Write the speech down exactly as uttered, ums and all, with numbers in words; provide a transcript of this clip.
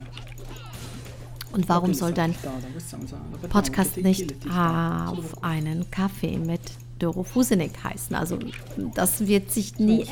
Und warum soll dein Podcast nicht Auf einen Kaffee mit Doro Fusenek heißen? Also das wird sich nie